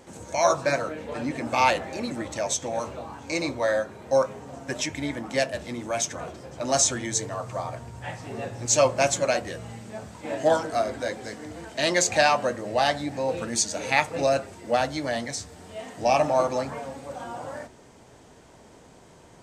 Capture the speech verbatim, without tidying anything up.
far better than you can buy at any retail store, anywhere, or that you can even get at any restaurant, unless they're using our product. And so that's what I did. Horn, uh, the, the Angus cow bred to a Wagyu bull produces a half-blood Wagyu Angus, a lot of marbling,